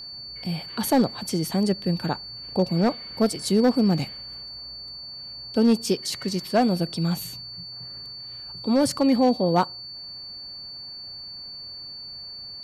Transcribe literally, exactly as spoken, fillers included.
えー、朝のはちじさんじゅっぷんから午後のごじじゅうごふんまで。土日祝日は除きます。お申し込み方法は